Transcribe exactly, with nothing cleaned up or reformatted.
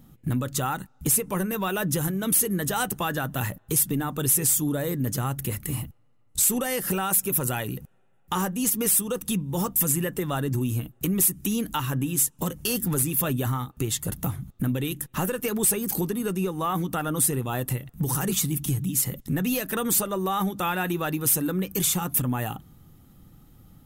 Number चार, इसे पढ़ने वाला जहन्नम से नजात पा जाता है, इस बिना पर इसे सूरह नजात कहते हैं। सूरह इखलास के फजाइल। अहादीस में सूरत की बहुत फजीलतें वारिद हुई हैं। इनमें से तीन अहादीस और एक वजीफा यहाँ पेश करता हूँ। नंबर एक, हजरत अबू सईद खुदरी रदियल्लाहु ताला अन्हु से रिवायत है, बुखारी शरीफ की हदीस है। नबी अकरम सल्लल्लाहु ताला अलैहि वसल्लम ने इरशाद फरमाया,